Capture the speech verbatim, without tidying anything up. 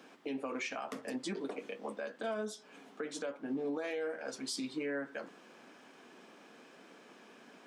in Photoshop and duplicate it. What that does, brings it up in a new layer, as we see here.